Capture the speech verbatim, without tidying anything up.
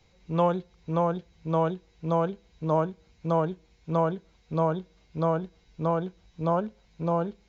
ноль ноль ноль ноль ноль ноль ноль ноль ноль ноль ноль ноль